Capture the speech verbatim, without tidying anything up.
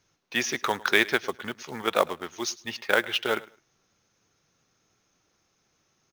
Diese konkrete Verknüpfung wird aber bewusst nicht hergestellt.